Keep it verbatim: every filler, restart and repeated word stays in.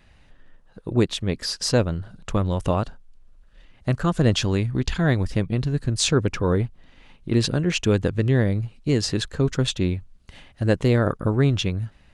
which makes seven, Twemlow thought. And confidentially retiring with him into the conservatory, it is understood that Veneering is his co-trustee, and that they are arranging